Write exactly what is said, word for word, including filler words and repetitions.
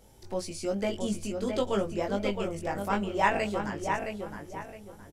Posición del Instituto Colombiano del Bienestar Familiar Regional.